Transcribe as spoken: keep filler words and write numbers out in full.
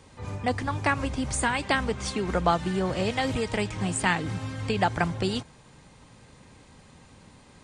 នៅក្នុងកម្មវិធីផ្សាយតាមវិទ្យុរបស់ វី អូ เอ នៅរាត្រីថ្ងៃសៅរ៍ទីដប់ប្រាំពីរ